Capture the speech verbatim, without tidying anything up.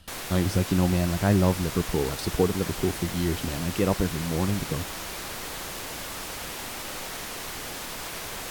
And he was like, you know, man, like, I love Liverpool. I've supported Liverpool for years, man. I get up every morning to go.